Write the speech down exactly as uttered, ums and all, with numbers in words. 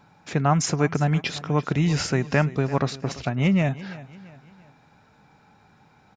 финансово-экономического кризиса и темпы его распространения